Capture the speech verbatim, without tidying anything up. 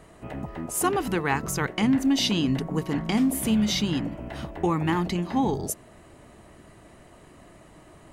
Some of the racks are ends machined with an N C machine, or mounting holes